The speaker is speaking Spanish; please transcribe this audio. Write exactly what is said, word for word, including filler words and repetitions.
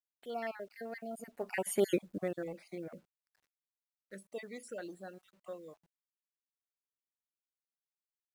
Claro, qué buenas épocas, sí, me lo imagino. Estoy visualizando todo.